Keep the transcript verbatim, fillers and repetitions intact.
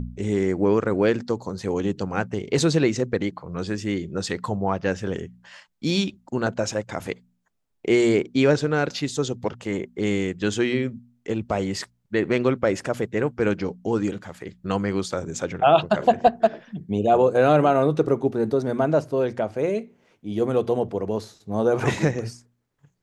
eh, huevo revuelto con cebolla y tomate. Eso se le dice perico, no sé si, no sé cómo allá se le... Y una taza de café. Eh, iba a sonar chistoso porque eh, yo soy el país, de- vengo del país cafetero, pero yo odio el café. No me gusta desayunar Ah, con café. mira, vos- no, hermano, no te preocupes. Entonces me mandas todo el café y yo me lo tomo por vos. No te preocupes.